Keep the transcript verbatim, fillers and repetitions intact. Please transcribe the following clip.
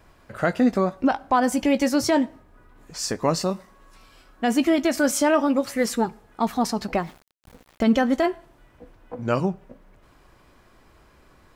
Craqué, toi? Bah, par la sécurité sociale. C'est quoi, ça? La sécurité sociale rembourse les soins. En France, en tout cas. T'as une carte vitale? Non.